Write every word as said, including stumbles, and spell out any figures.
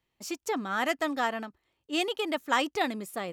നശിച്ച മാരത്തൺ കാരണം എനിക്ക് എൻറെ ഫ്ലൈറ്റാണ് മിസ് ആയത്.